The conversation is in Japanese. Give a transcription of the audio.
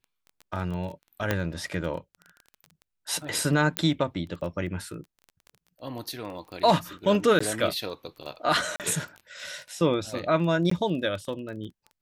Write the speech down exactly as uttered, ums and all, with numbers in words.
あの、あれなんですけど、ス、はい。スナーキーパピーとかわかります？あ、もちろんわかりまあ、す。グラ本ミ、グラミー当ですか？賞とかあ、取っそて。そうそうです。はい。あんま日本ではそんなに